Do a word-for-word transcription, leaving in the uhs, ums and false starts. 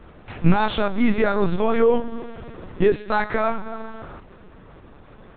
Nasza wizja rozwoju jest taka,